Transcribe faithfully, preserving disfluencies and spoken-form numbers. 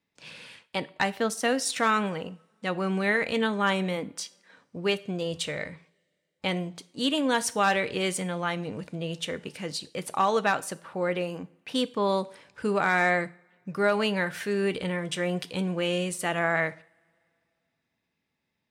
And I feel so strongly that when we're in alignment with nature, and eating less water is in alignment with nature because it's all about supporting people who are growing our food and our drink in ways that are